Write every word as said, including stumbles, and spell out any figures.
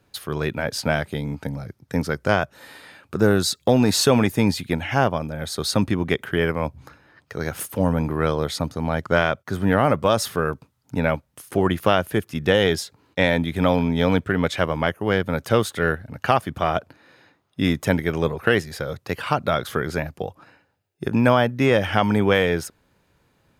for late night snacking, thing like things like that. But there's only so many things you can have on there. So some people get creative and get like a Foreman grill or something like that. Because when you're on a bus for, you know, forty-five, fifty days, and you can only you only pretty much have a microwave and a toaster and a coffee pot, you tend to get a little crazy. So take hot dogs, for example. You have no idea how many ways